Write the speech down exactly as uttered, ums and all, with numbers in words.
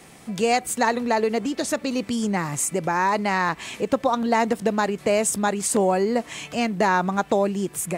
Gets, lalong-lalo na dito sa Pilipinas, 'di ba? Na ito po ang land of the Marites, Marisol, and uh, mga tolits.